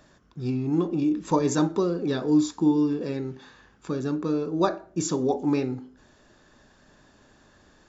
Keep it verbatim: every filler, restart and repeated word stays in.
you know you, for example ya old school and for example what is a walkman